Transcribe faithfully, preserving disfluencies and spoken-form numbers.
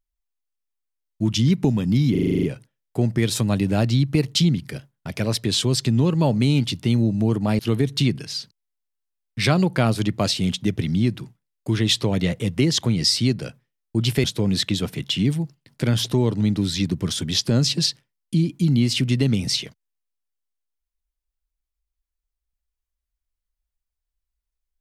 O de hipomania, com personalidade hipertímica, aquelas pessoas que normalmente têm o humor mais introvertidas. Já no caso de paciente deprimido, cuja história é desconhecida, o de transtorno esquizoafetivo, transtorno induzido por substâncias e início de demência.